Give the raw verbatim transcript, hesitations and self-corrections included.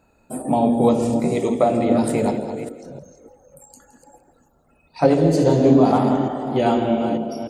maupun kehidupan di akhirat. Hadirin sidang Jumat yang